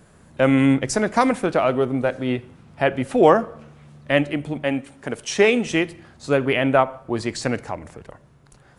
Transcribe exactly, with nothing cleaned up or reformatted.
um, extended common filter algorithm that we had before and implement, kind of change it so that we end up with the extended common filter.